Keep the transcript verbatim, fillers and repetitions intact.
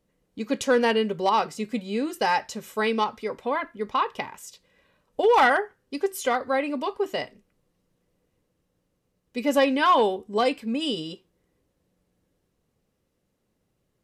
You could turn that into blogs. You could use that to frame up your por- your podcast. Or you could start writing a book with it. Because I know, like me,